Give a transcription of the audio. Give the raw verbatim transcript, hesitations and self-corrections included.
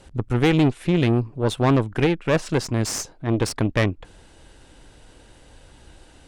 The prevailing feeling was one of great restlessness and discontent.